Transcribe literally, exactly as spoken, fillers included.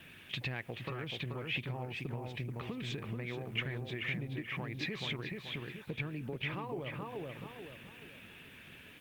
To tackle first in what she calls the most inclusive mayoral transition in Detroit's history, Attorney Butch Hallowell